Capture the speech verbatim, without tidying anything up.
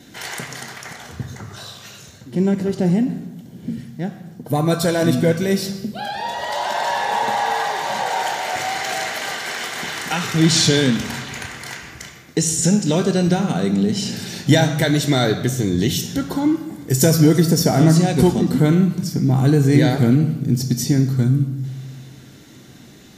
Kinder, kriegt ihr hin? Ja? War Marcella nicht göttlich? Ach, wie schön. Ist, sind Leute denn da eigentlich? Ja, kann ich mal ein bisschen Licht bekommen? Ist das möglich, dass wir einmal gucken können, dass wir mal alle sehen ja. können, inspizieren können?